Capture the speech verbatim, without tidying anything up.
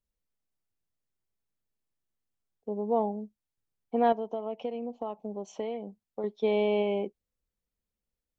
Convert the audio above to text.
Tudo bom? Renata, eu tava querendo falar com você porque